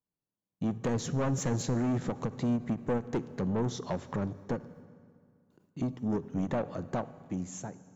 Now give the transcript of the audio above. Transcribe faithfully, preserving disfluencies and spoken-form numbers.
If there's one sensory faculty people take the most of granted, it would without a doubt be sight.